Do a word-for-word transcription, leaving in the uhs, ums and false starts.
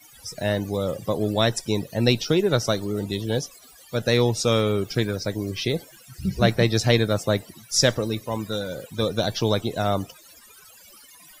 and were but were white skinned, and they treated us like we were indigenous, but they also treated us like we were shit. Like they just hated us like separately from the the, the actual like um